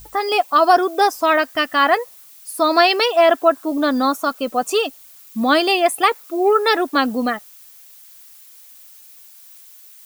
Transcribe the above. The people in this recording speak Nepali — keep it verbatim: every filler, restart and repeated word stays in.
विमानले अवरुद्ध सडकका कारण समयमै एयरपोर्ट पुग्न नसकेपछि मैले यसलाई पूर्ण रूपमा गुमाएँ।